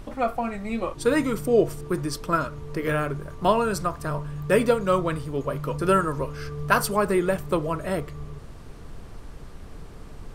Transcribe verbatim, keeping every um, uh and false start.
What about Finding Nemo? So they go forth with this plan to get out of there. Marlin is knocked out. They don't know when he will wake up, so they're in a rush. That's why they left the one egg.